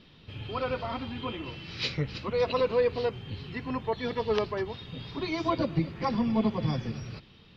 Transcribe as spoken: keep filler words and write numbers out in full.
মোৰ তাতে বাঁহটো দিব লাগিব গতিকে এফালে ধৰি এফালে যিকোনো প্ৰতিহত কৰিব পাৰিব গতিকে এইবোৰ এটা বিজ্ঞানসন্মত কথা আছে